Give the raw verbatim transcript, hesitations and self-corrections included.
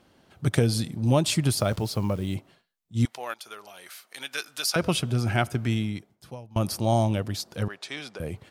Because once you disciple somebody, you pour into their life. And it, discipleship doesn't have to be twelve months long every every Tuesday.